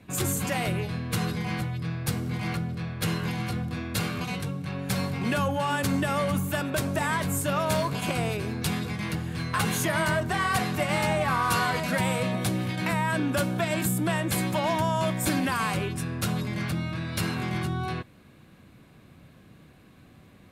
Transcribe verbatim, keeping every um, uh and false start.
to stay. No one knows them, but that's okay. I'm sure that they are great, and the basement's full tonight.